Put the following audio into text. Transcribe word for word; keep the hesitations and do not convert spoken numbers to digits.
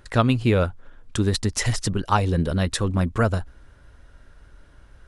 coming here to this detestable island, and I told my brother,